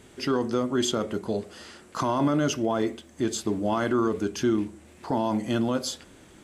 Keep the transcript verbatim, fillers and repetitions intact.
of the receptacle. Common is white. It's the wider of the two prong inlets.